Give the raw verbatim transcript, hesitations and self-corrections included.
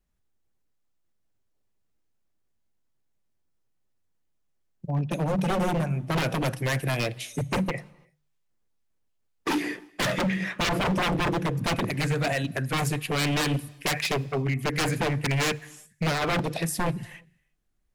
هو انت هو انت ليه دايما طالع طبقة اجتماعية كده يا غالي؟ عارف انت برضه كانت بتاعت الاجهزه بقى الادفانسد شويه اللي هي الفلاج شيب او الاجهزه فيها امكانيات، مع برضه تحسهم